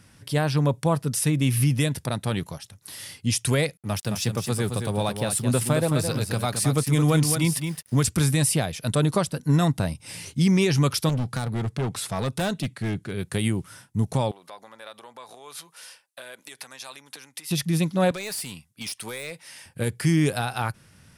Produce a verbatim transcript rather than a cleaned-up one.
que haja uma porta de saída evidente para António Costa. Isto é, nós estamos nós sempre a fazer o Totobola aqui à segunda-feira, mas a Cavaco Silva tinha no ano seguinte umas presidenciais. António Costa não tem. E mesmo a questão do cargo europeu que se fala tanto e que, que caiu no colo, de alguma maneira, a Durão Barroso, eu também já li muitas notícias que dizem que não é bem assim. Isto é, que há... há